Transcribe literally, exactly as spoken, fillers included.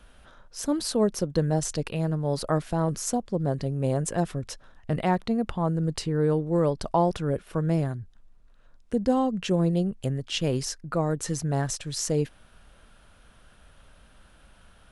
Some sorts of domestic animals are found supplementing man's efforts and acting upon the material world to alter it for man. The dog joining in the chase guards his master's safety.